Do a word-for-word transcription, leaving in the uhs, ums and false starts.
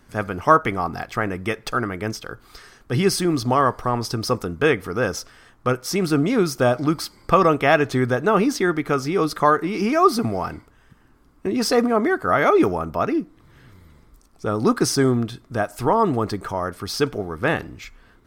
have been harping on that, trying to get turn him against her. But he assumes Mara promised him something big for this, but seems amused that Luke's podunk attitude that, no, he's here because he owes Car- he, he owes him one. You saved me on Mirkor. I owe you one, buddy. So Luke assumed that Thrawn wanted Karrde for simple revenge.